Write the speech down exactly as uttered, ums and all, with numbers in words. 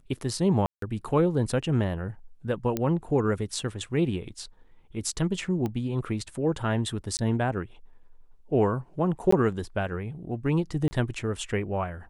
If the same wire be coiled in such a manner that but one quarter of its surface radiates, its temperature will be increased four times with the same battery, or one quarter of this battery will bring it to the temperature of straight wire.